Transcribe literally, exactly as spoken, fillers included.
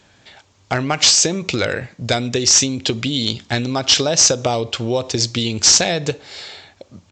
are much simpler than they seem to be, and much less about what is being said,